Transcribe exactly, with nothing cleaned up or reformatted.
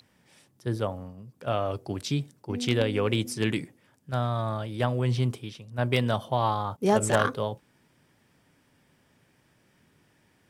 这种呃古迹古迹的游历之旅。嗯、那一样温馨提醒，那边的话比较多。